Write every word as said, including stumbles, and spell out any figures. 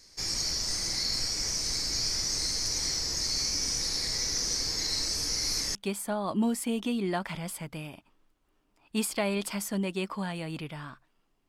께서 모세에게 일러 가라사대 이스라엘 자손에게 고하여 이르라.